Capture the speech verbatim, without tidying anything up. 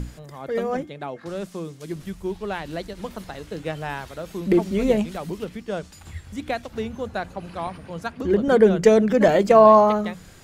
Họ tấn công trận đầu của đối phương và dùng chiêu cuối của La lấy cho mất thanh tẩy từ Gala và đối phương Điệp không có những đầu bước lên phía trên. Zika tốc biến của anh ta không có một con rắc bước lính ở đường trên cứ để cho